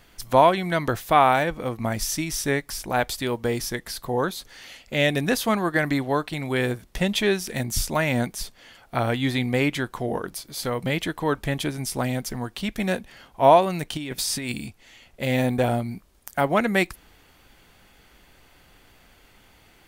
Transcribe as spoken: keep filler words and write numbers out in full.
It's volume number five of my C six Lap Steel Basics course, and in this one we're going to be working with pinches and slants uh, using major chords. So major chord pinches and slants, and we're keeping it all in the key of C. And um, I want to make